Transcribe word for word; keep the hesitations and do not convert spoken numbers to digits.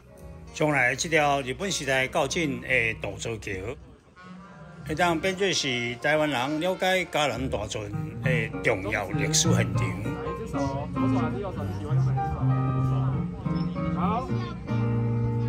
将来这条日本时代较近的大洲桥，会当变作是台湾人了解嘉南大圳的重要历史现场。哪一只手？左手还是右手？你喜欢用哪一只手？好。